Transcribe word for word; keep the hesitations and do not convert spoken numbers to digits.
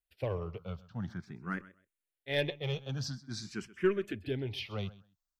third of twenty fifteen, right? And, and and this is this is just purely to demonstrate